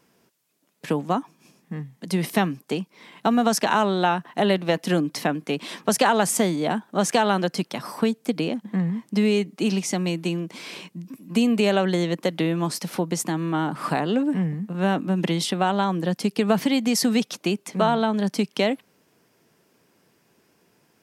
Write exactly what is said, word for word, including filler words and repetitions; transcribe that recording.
prova. Mm. Du är femtio. Ja, men vad ska alla, eller du vet runt femtio, vad ska alla säga? Vad ska alla andra tycka? Skit i det. Mm. Du är liksom i din, din del av livet där du måste få bestämma själv. Mm. Vem, vem bryr sig vad alla andra tycker? Varför är det så viktigt vad alla andra tycker?